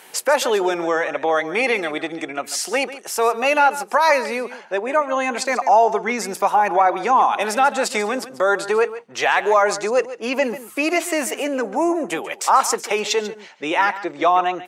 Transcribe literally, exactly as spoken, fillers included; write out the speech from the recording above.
especially when we're in a boring meeting and we didn't get enough sleep, so it may not surprise you that we don't really understand all the reasons behind why we yawn. And it's not just humans, birds do it, jaguars do it, even fetuses in the womb do it. Oscitation, the act of yawning,